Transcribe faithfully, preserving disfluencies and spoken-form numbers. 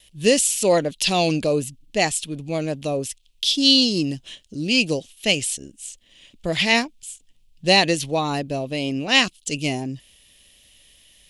This sort of tone goes best with one of those keen, legal faces. Perhaps that is why Belvane laughed again.